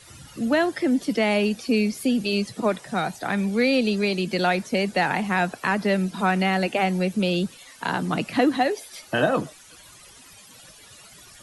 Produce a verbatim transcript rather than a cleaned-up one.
Welcome today to Seaview's podcast. I'm really, really delighted that I have Adam Parnell again with me, uh, my co-host. Hello.